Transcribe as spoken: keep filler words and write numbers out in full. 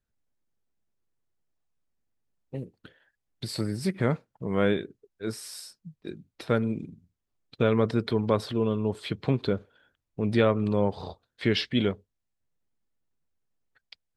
Bist du dir sicher? Weil es äh, trennen Real Madrid und Barcelona nur vier Punkte und die haben noch vier Spiele.